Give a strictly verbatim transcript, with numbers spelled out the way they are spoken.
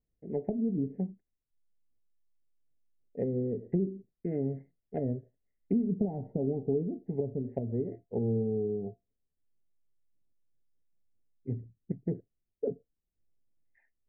Eu não sabia disso. É, sim, é, é. E, e plástica, alguma coisa que você gosta de fazer? Ou.